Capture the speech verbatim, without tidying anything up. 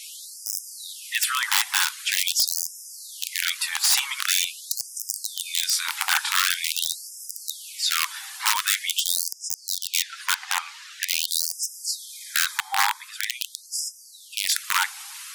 It's really cool that you're just getting to seemingly use that right. So how would that be? Yeah. Because we use it right.